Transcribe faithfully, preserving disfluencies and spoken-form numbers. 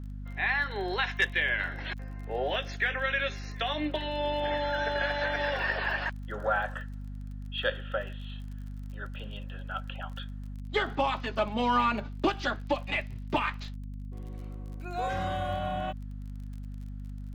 And left it there. Let's get ready to stumble! You're whack. Shut your face. Your opinion does not count. Your boss is a moron! Put your foot in his butt!